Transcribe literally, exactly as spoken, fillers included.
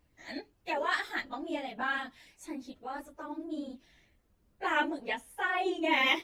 แกว่าอาหารต้องมีอะไรบ้างฉันคิดว่าจะต้องมีปลาหมึกยัดไส้ไง